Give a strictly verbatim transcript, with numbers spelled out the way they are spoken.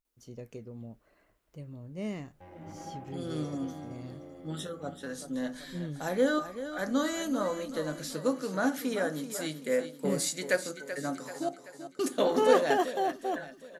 じだけども、でもね、渋うい映画ですね。ん、面白かったですね。うん。あれを、あの映画を見て、なんかすごくマフィアについてこう知りたくって、なんか本を読んだ覚えがあって、